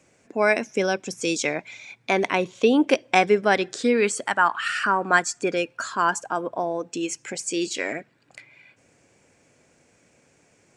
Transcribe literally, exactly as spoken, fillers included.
Port filler procedure, and I think everybody curious about how much did it cost of all these procedure.